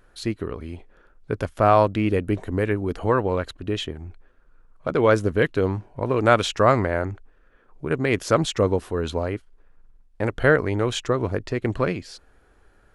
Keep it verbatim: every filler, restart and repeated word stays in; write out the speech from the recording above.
secretly, that the foul deed had been committed with horrible expedition. Otherwise the victim, although not a strong man, would have made some struggle for his life, and apparently no struggle had taken place.